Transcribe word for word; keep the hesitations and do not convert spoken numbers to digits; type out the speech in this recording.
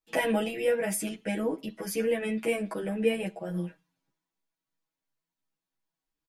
Habita en Bolivia, Brasil, Perú y posiblemente en Colombia y Ecuador.